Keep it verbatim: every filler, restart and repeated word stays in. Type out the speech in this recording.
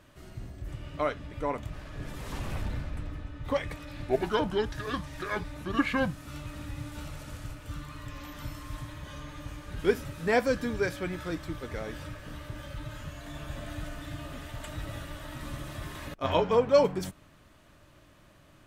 Alright, got him. Quick! Oh my god, get him, get him, finish him! This, never do this when you play Tupa, guys. Uh, oh, no, no! It's